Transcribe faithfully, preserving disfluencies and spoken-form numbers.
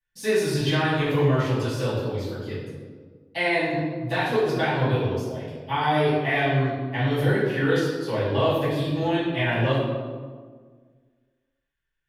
Sis is a giant infomercial to sell toys for kids. And that's what this Batmobile looks like. I am I'm a very purist, so I love the Keaton one, and I love